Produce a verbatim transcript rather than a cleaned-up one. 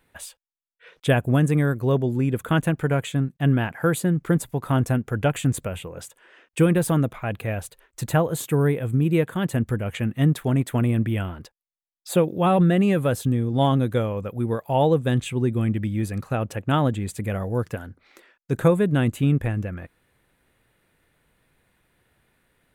Jack Wenzinger, Global Lead of Content Production, and Matt Herson, Principal Content Production Specialist, joined us on the podcast to tell a story of media content production in twenty twenty and beyond. So while many of us knew long ago that we were all eventually going to be using cloud technologies to get our work done, the covid nineteen pandemic